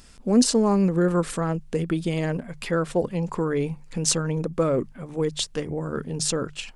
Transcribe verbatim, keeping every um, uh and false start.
Once along the riverfront, they began a careful inquiry concerning the boat of which they were in search.